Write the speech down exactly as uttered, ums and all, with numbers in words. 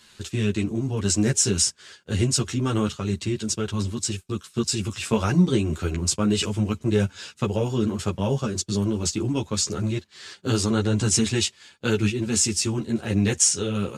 wir den Umbau des Netzes äh, hin zur Klimaneutralität in zweitausendvierzig wirklich voranbringen können. Und zwar nicht auf dem Rücken der Verbraucherinnen und Verbraucher, insbesondere was die Umbaukosten angeht, äh, sondern dann tatsächlich äh, durch Investitionen in ein Netz, äh,